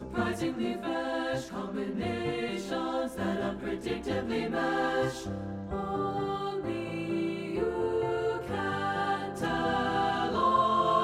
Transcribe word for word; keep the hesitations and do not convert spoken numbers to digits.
Surprisingly fresh combinations that unpredictably mesh. Only you can tell.